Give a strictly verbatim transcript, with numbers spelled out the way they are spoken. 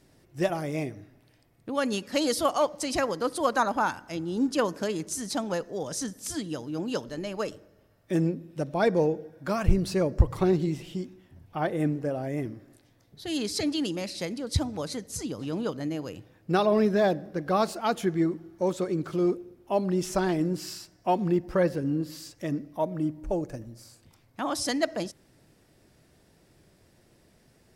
that I am. 如果你可以说哦，这些我都做到的话，哎，您就可以自称为我是自有拥有的那位。In the Bible, God Himself proclaimed He, He, I am that I am. 所以圣经里面神就称我是自有拥有的那位。Not only that, the God's attribute also include omniscience, omnipresence, and omnipotence. 然后神的本